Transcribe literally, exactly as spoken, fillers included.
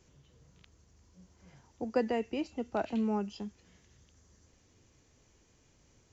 угадай песню по эмоджи